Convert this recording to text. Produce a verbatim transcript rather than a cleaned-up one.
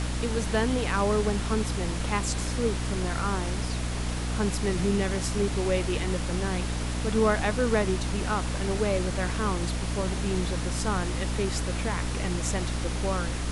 It was then the hour when huntsmen cast sleep from their eyes, huntsmen who never sleep away the end of the night, but who are ever ready to be up and away with their hounds before the beams of the sun efface the track and the scent of the quarry.